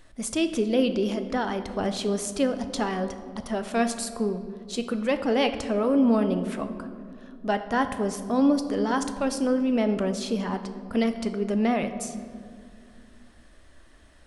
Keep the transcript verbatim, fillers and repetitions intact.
The stately lady had died while she was still a child, at her first school. She could recollect her own mourning frock, but that was almost the last personal remembrance she had connected with the Merritts.